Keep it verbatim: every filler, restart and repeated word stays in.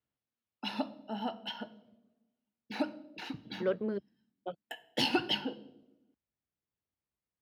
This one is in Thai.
ลดมือ